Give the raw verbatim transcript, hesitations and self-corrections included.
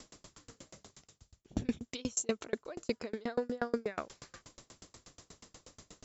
Песня про котика мяу мяу мяу.